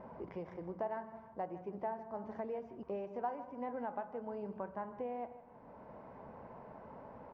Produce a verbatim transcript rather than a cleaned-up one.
que ejecutarán las distintas concejalías. Eh, se va a destinar una parte muy importante